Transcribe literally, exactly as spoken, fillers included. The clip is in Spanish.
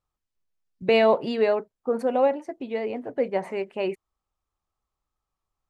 Veo y veo, con solo ver el cepillo de dientes, pues ya sé que hay